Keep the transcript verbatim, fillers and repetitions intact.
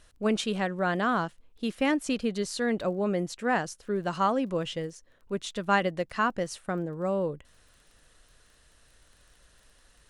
When she had run off, he fancied he discerned a woman's dress through the holly bushes, which divided the coppice from the road.